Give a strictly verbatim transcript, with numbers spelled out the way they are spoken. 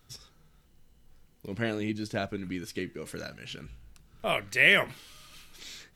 Well, apparently he just happened to be the scapegoat for that mission. Oh, damn.